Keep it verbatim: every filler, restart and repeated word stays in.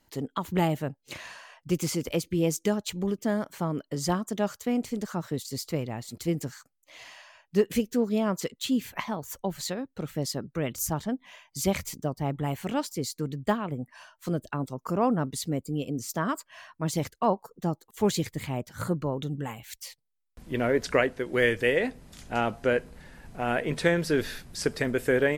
ten afblijven. Dit is het S B S Dutch Bulletin van zaterdag tweeëntwintig augustus tweeduizend twintig. De Victoriaanse Chief Health Officer, professor Brad Sutton, zegt dat hij blij verrast is door de daling van het aantal coronabesmettingen in de staat, maar zegt ook dat voorzichtigheid geboden blijft. You know, it's great that we're there, uh, but uh, in terms of September thirteenth,